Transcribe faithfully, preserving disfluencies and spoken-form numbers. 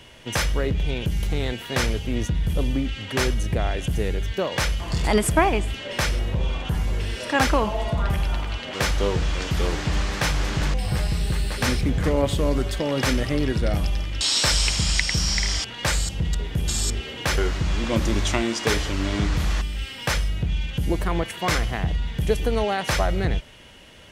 spray paint can thing that these Elite Goods guys did. It's dope. And it sprays. It's kind of cool. That's dope. That's dope. You can cross all the toys and the haters out. We're going through the train station, man. Look how much fun I had, just in the last five minutes.